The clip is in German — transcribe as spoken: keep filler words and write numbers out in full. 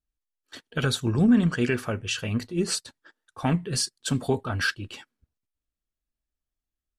Da das Volumen im Regelfall beschränkt ist, kommt es zum Druckanstieg.